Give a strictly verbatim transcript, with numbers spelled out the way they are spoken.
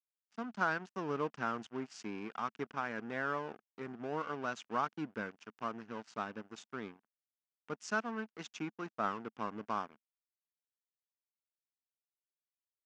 Sometimes the little towns we see occupy a narrow and more or less rocky bench upon the hillside of the stream, but settlement is chiefly found upon the bottom.